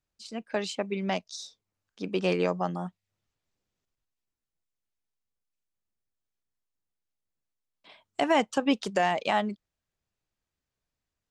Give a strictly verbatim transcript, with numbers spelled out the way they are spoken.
içine karışabilmek gibi geliyor bana. Evet tabii ki de yani